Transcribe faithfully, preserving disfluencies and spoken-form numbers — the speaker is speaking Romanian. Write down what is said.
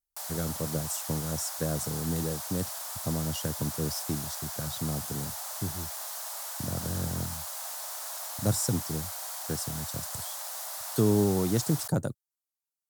legaram cordați și cumva se creează o medie aritmetică, cam așa cum trebuie să fie, știi, ca și în altele. Uh-huh. Dar, dar simte presiunea aceasta. Tu ești implicat